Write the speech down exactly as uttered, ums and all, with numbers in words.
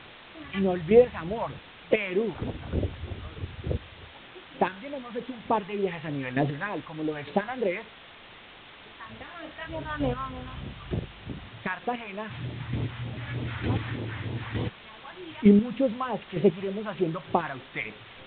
No olvides, amor, Perú. También hemos hecho un par de viajes a nivel nacional, como lo de San Andrés, Cartagena y muchos más que seguiremos haciendo para ustedes.